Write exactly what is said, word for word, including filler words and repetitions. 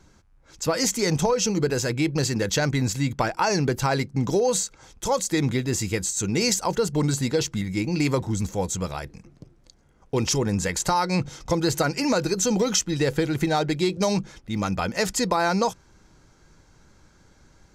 Zwar ist die Enttäuschung über das Ergebnis in der Champions League bei allen Beteiligten groß, trotzdem gilt es sich jetzt zunächst auf das Bundesligaspiel gegen Leverkusen vorzubereiten. Und schon in sechs Tagen kommt es dann in Madrid zum Rückspiel der Viertelfinalbegegnung, die man beim F C Bayern noch